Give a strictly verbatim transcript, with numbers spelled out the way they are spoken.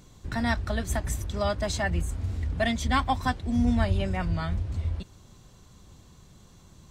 Qanaqa qilib sakkiz kilo tashladingiz? Birinchidan ovqat umuman yemayapman.